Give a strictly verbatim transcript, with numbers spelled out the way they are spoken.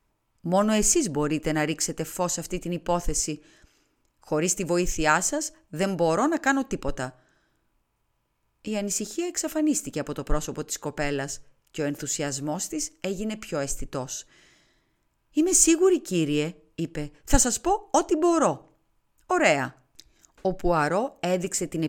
Μόνο εσείς μπορείτε να ρίξετε φως σε αυτή την υπόθεση. Χωρίς τη βοήθειά σας δεν μπορώ να κάνω τίποτα». Η ανησυχία εξαφανίστηκε από το πρόσωπο της κοπέλας και ο ενθουσιασμός της έγινε πιο αισθητός. «Είμαι σίγουρη, κύριε», είπε, «θα σας πω ό,τι μπορώ». «Ωραία». Ο Πουαρό έδειξε την